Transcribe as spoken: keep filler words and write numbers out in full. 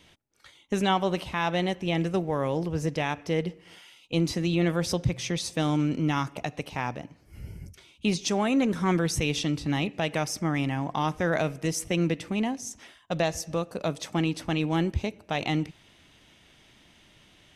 His novel, The Cabin at the End of the World, was adapted into the Universal Pictures film Knock at the Cabin. He's joined in conversation tonight by Gus Moreno, author of This Thing Between Us, a Best Book of twenty twenty-one pick by N P R.